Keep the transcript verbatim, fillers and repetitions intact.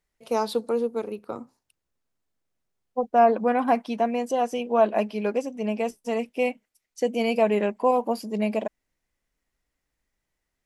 Queda súper, súper rico. Total, bueno, aquí también se hace igual. Aquí lo que se tiene que hacer es que se tiene que abrir el coco, se tiene que